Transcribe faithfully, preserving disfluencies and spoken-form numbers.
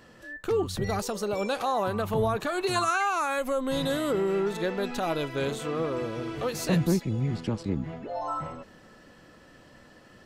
Cool, so we got ourselves a little note. Oh, another one. Cody alive from me news. Get me tired of this. Oh, it's Sims. Breaking news just in.